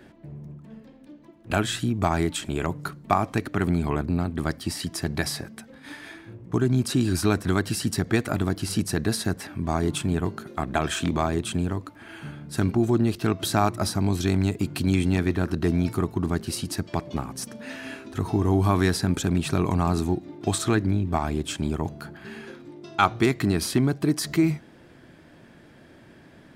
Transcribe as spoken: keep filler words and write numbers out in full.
Další báječný rok, pátek prvního ledna dva tisíce deset. Po denících z let dva tisíce pět a dva tisíce deset, báječný rok a další báječný rok, jsem původně chtěl psát a samozřejmě i knižně vydat deník roku dva tisíce patnáct. Trochu rouhavě jsem přemýšlel o názvu Poslední báječný rok. A pěkně symetricky